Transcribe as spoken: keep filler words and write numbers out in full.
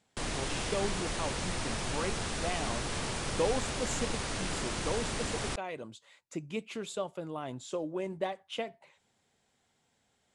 will show you how you can break down those specific pieces, those specific items to get yourself in line. So when that check